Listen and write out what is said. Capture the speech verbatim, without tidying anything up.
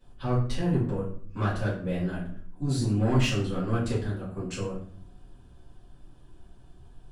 How terrible, muttered Bernard, whose emotions were not yet under control.